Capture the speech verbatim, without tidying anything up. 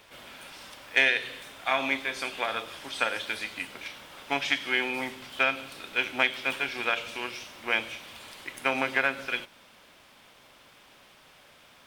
É, há uma intenção clara de reforçar estas equipas, que constituem um importante, uma importante ajuda às pessoas doentes e que dão uma grande tranquilidade.